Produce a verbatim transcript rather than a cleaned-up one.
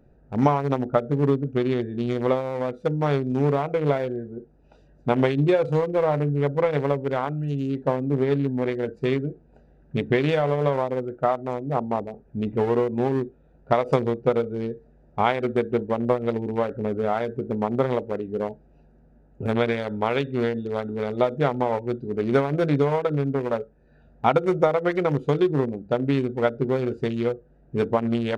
அம்மா வந்து நமக்கு கத்துக் குடுக்குறது பெரிய விஷயம். நீங்க இவ்வளோ வருஷமா நூறு ஆண்டுகள் ஆயிருக்குது. நம்ம இந்தியா சுதந்திரம் அடைஞ்சதுக்கப்புறம் இவ்வளோ பெரிய ஆன்மீக இயக்கம் வந்து வேள்வி முறைகள செய்து, நீ பெரிய அளவுல வர்றதுக்கு காரணம் வந்து அம்மா தான். இன்னைக்கு ஒரு ஒரு நூல் கலசம் சுத்துறது, ஆயிரத்தி எட்டு பண்டங்கள் உருவாக்குனது, ஆயிரத்தி எட்டு மந்திரங்கள படிக்கிறோம். அதே மாரி மழைக்கு வேண்டி வேண்டியது எல்லாத்தையும் அம்மா வகுத்து குடு. இத வந்து இதோட நின்றக்கூடாது. அடுத்த தலைமுறைக்கு நம்ம சொல்லிக் குடுக்கணும். தம்பி இது கத்துக்கோ, இத செய்யோ, இத பண்ணி